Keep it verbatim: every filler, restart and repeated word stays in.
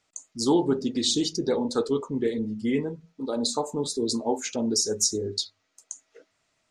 So wird die Geschichte der Unterdrückung der Indigenen und eines hoffnungslosen Aufstandes erzählt.